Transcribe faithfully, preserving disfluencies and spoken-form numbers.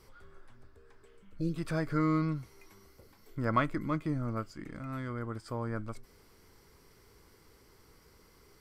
Inky Tycoon. Yeah, Monkey. Monkey. Oh, let's see. Uh, you'll be able to solve. Yeah, that's.